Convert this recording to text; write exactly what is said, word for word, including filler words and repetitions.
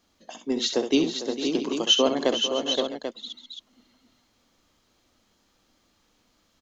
administratiu i professor en academies.